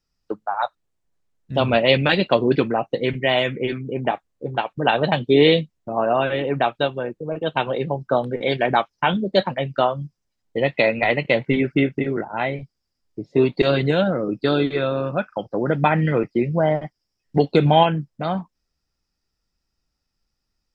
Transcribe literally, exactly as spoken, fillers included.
trùng lập. Ừ. Xong mà em mấy cái cầu thủ trùng lập thì em ra em em em đập em đập với lại mấy thằng kia, trời ơi em đập xong rồi cái mấy cái thằng mà em không cần thì em lại đập thắng với cái thằng em cần, thì nó càng ngày nó càng phiêu phiêu phiêu lại. Thì xưa chơi nhớ rồi chơi ờ, hết cầu thủ đá banh rồi chuyển qua Pokemon đó.